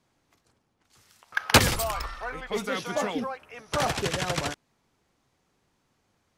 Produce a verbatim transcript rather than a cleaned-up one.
Friendly position strike inbound. Fucking hell, man.